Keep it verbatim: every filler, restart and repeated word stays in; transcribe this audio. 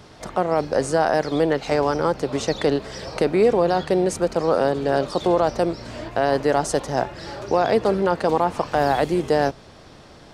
تقرب الزائر من الحيوانات بشكل كبير، ولكن نسبة الخطورة تم دراستها، وأيضا هناك مرافق عديدة